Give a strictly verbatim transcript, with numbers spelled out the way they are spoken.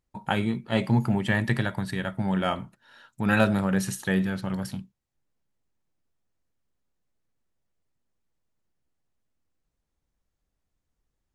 Hay, hay como que mucha gente que la considera como la, una de las mejores estrellas o algo así.